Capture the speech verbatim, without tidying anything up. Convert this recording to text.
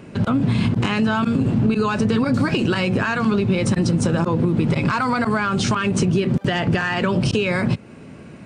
with them, and um, we go out to dinner. We're great. Like, I don't really pay attention to the whole groupie thing. I don't run around trying to get that guy. I don't care.